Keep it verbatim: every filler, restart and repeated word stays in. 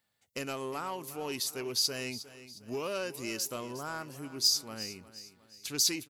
In a loud voice they were saying, "Worthy is the Lamb who was slain to receive